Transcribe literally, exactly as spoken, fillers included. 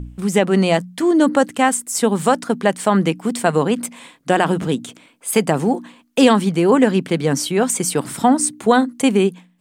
vous abonner à tous nos podcasts sur votre plateforme d'écoute favorite dans la rubrique « C'est à vous » et en vidéo, le replay bien sûr, c'est sur France point T V.